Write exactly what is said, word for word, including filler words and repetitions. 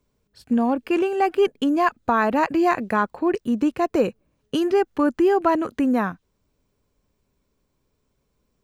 Snorkelling ᱞᱟᱹᱜᱤᱫ ᱤᱧᱟᱹᱜ ᱯᱟᱭᱨᱟᱜ ᱨᱮᱭᱟᱜ ᱜᱟᱹᱠᱷᱩᱲ ᱤᱫᱤ ᱠᱟᱛᱮ ᱤᱧᱨᱮ ᱯᱟᱹᱛᱭᱟᱹᱣ ᱵᱟᱹᱱᱩᱜ ᱛᱤᱧᱟᱹ ᱾